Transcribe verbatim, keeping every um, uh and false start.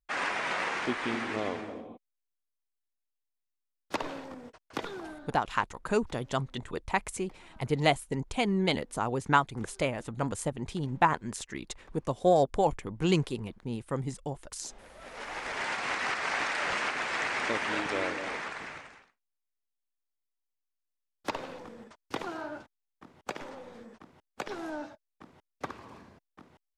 Speaking low. Without hat or coat, I jumped into a taxi, and in less than ten minutes I was mounting the stairs of number seventeen Banton Street, with the hall porter blinking at me from his office.